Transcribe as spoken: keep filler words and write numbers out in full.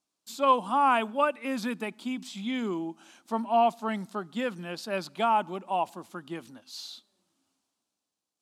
so high, what is it that keeps you from offering forgiveness as God would offer forgiveness?